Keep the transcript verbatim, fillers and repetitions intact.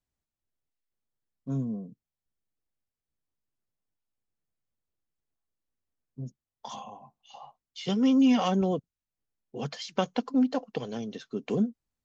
うん。うんか。ちなみに、あの、私全く見たことがないんですけど、どん